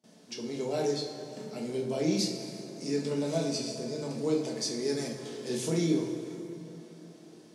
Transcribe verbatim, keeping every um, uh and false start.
ocho mil hogares a nivel país, y dentro del análisis, teniendo en cuenta que se viene el frío,